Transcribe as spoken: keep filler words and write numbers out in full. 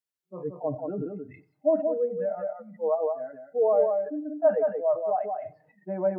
responsibilities. Fortunately, there are people out there who are sympathetic to our plight. They